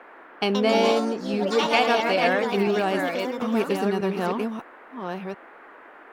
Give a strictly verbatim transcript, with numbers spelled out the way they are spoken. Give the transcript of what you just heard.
And And then then you you would get get up up there there and and you you realize, realize, "Oh, wait, there's another hill?" "Oh, I heard"